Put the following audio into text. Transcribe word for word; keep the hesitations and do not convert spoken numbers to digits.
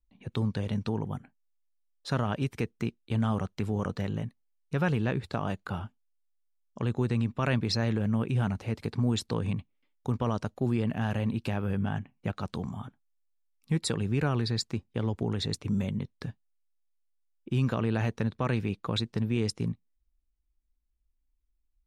ja tunteiden tulvan. Sara itketti ja nauratti vuorotellen ja välillä yhtä aikaa. Oli kuitenkin parempi säilyä nuo ihanat hetket muistoihin, kuin palata kuvien ääreen ikävöimään ja katumaan. Nyt se oli virallisesti ja lopullisesti mennyttä. Inka oli lähettänyt pari viikkoa sitten viestin,